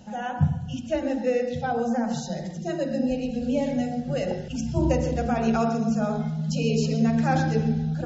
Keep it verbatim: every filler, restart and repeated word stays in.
I chcemy, by trwało zawsze. Chcemy, by mieli wymierny wpływ i współdecydowali o tym, co dzieje się na każdym kroku.